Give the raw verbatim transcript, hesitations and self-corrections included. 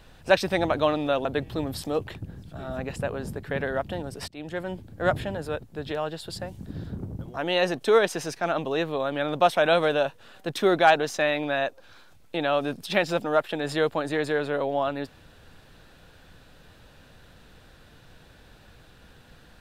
I was actually thinking about going in the big plume of smoke. Uh, I guess that was the crater erupting. It was a steam-driven eruption, is what the geologist was saying. I mean, as a tourist, this is kind of unbelievable. I mean, on the bus ride over, the, the tour guide was saying that, you know, the chances of an eruption is zero point zero zero zero one.